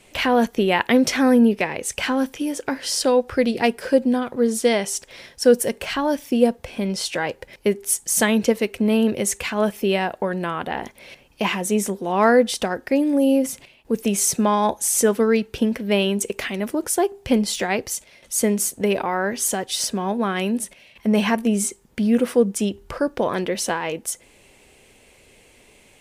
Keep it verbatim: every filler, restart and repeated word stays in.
Calathea. I'm telling you guys, Calatheas are so pretty. I could not resist. So it's a Calathea pinstripe. Its scientific name is Calathea ornata. It has these large dark green leaves with these small silvery pink veins. It kind of looks like pinstripes since they are such small lines, and they have these beautiful deep purple undersides.